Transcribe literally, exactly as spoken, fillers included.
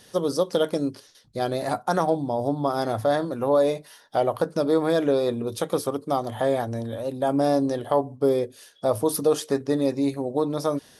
بالظبط. لكن يعني انا هم وهم انا فاهم اللي هو ايه، علاقتنا بيهم هي اللي, اللي بتشكل صورتنا عن الحياة. يعني الامان، الحب، آه، في وسط دوشة الدنيا دي، وجود مثلا